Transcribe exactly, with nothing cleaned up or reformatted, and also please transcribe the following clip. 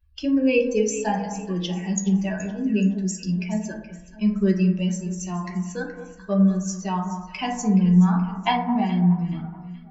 Cumulative sun exposure has been directly linked to skin cancer, including basal cell cancer, squamous cell carcinoma, and melanoma.